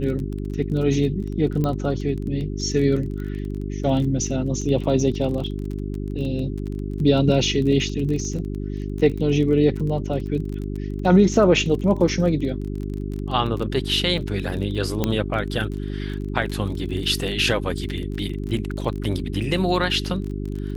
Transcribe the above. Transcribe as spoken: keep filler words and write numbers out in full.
diyorum. Teknolojiyi yakından takip etmeyi seviyorum. Şu an mesela nasıl yapay zekalar e, bir anda her şeyi değiştirdiyse teknolojiyi böyle yakından takip edip yani bilgisayar başında oturmak hoşuma gidiyor. Anladım. Peki şey böyle hani yazılım yaparken Python gibi işte Java gibi bir dil, Kotlin gibi dille mi uğraştın?